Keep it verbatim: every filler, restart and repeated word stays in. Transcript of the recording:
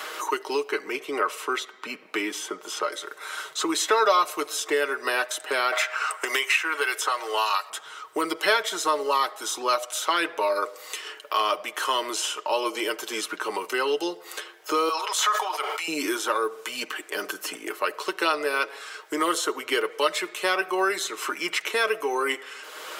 Quick look at making our first beat bass synthesizer. So we start off with standard max patch. We make sure that it's unlocked. When the patch is unlocked, this left sidebar uh, becomes, all of the entities become available. The little circle with a B is our beep entity. If I click on that, we notice that we get a bunch of categories, and for each category,